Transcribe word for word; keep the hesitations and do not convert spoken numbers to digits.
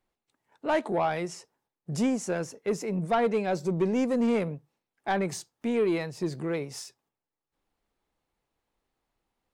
Likewise, Jesus is inviting us to believe in Him and experience His grace.